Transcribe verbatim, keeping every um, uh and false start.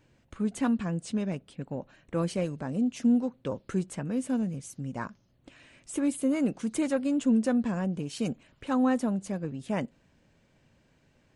불참 방침을 밝히고 러시아의 우방인 중국도 불참을 선언했습니다. 스위스는 구체적인 종전 방안 대신 평화 정착을 위한